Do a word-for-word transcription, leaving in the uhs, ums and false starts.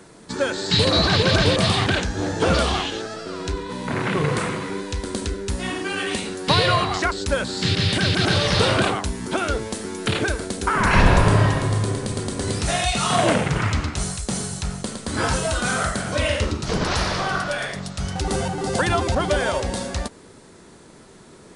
Final justice! Freedom prevails!